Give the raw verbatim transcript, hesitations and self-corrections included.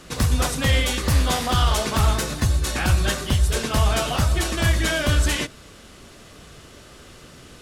Das niet normaal, man. En met iets te nog heel